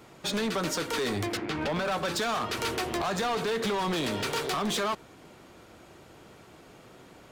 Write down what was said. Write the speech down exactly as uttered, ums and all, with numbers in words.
नहीं बन सकते। ओ मेरा बच्चा, आ जाओ देख लो हमें, हम शराब